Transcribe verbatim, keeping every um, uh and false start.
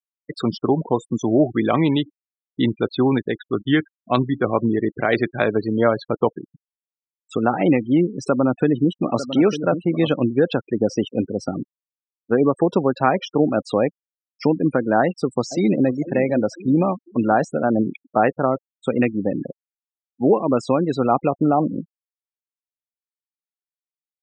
Jetzt sind Stromkosten so hoch wie lange nicht. Die Inflation ist explodiert. Anbieter haben ihre Preise teilweise mehr als verdoppelt. Solarenergie ist aber natürlich nicht nur aus geostrategischer und wirtschaftlicher Sicht interessant. Wer über Photovoltaik Strom erzeugt, schont im Vergleich zu fossilen Energieträgern das Klima und leistet einen Beitrag zur Energiewende. Wo aber sollen die Solarplatten landen?